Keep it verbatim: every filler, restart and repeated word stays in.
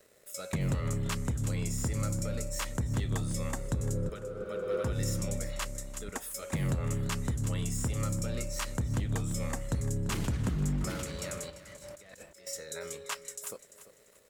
fucking wrong. When you see my bullets, you go zoom. But, but, but bullets moving through the fucking room. When you see my bullets, you go zoom. Mami, yummy, got a piece of lummy. Fuck, fuck.